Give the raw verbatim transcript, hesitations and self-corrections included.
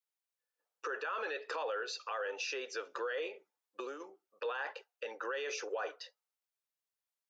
Predominant colors are in shades of gray, blue, black, and grayish white.